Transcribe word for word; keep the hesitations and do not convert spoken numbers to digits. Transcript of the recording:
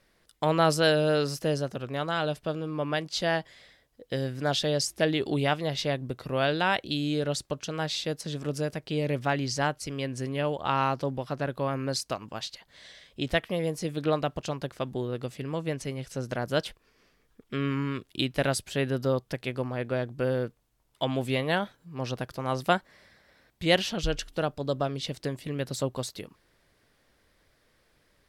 Ona z, zostaje zatrudniona, ale w pewnym momencie w naszej Esteli ujawnia się jakby Cruella i rozpoczyna się coś w rodzaju takiej rywalizacji między nią a tą bohaterką Emmy Stone właśnie. I tak mniej więcej wygląda początek fabuły tego filmu, więcej nie chcę zdradzać. Mm, I teraz przejdę do takiego mojego jakby omówienia, może tak to nazwę. Pierwsza rzecz, która podoba mi się w tym filmie, to są kostiumy.